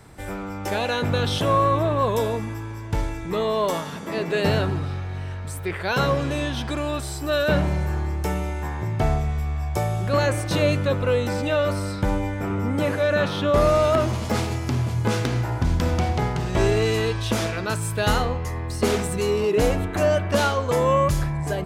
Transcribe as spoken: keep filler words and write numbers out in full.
Карандашом, но Эдем вздыхал лишь грустно. Глаз чей-то произнес нехорошо. Вечер настал, всех зверей в каталог